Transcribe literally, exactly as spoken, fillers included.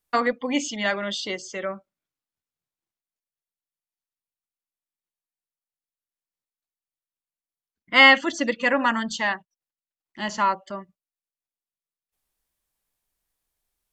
Pensavo che pochissimi la conoscessero. Eh, forse perché a Roma non c'è. Esatto.